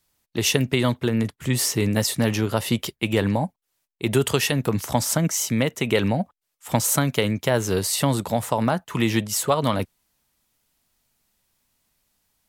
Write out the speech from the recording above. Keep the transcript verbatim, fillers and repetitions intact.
Les chaînes payantes Planète Plus et National Geographic également. Et d'autres chaînes comme France cinq s'y mettent également. France cinq a une case Science grand format tous les jeudis soirs dans la